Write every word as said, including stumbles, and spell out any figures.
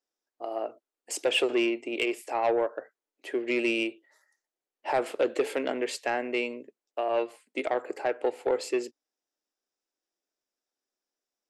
uh, especially the eighth tower, to really have a different understanding of the archetypal forces